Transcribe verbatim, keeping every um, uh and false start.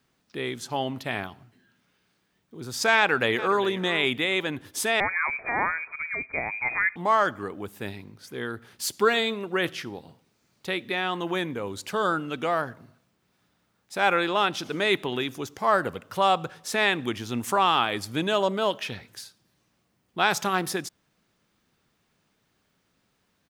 Dave's hometown. It was a Saturday, early May. Dave and Sam, Margaret with things. Their spring ritual. Take down the windows, turn the garden. Saturday lunch at the Maple Leaf was part of it. Club sandwiches and fries, vanilla milkshakes. Last time said